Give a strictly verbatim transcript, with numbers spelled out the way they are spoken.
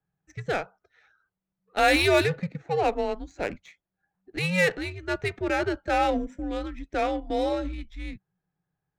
Pesquisar. Aí olha o que que falava lá no site. E, e na temporada tal, um fulano de tal morre de